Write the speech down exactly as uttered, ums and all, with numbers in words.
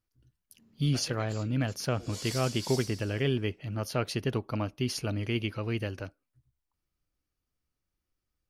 Iisrael on nimelt saatnud Iraagi kurdidele relvi, et nad saaksid edukamalt Islamiriigiga võidelda.